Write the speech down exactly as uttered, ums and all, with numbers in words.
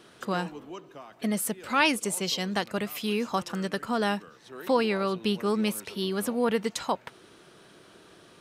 In a surprise decision that got a few hot under the collar, four-year-old beagle Miss P was awarded the top